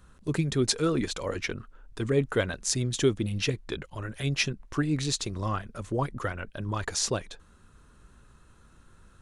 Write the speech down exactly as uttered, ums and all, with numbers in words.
Looking to its earliest origin, the red granite seems to have been injected on an ancient pre-existing line of white granite and mica slate.